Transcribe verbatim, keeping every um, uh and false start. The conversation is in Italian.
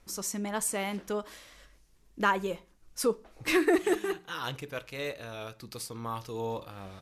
so se me la sento, dai, su. Ah, anche perché uh, tutto sommato uh,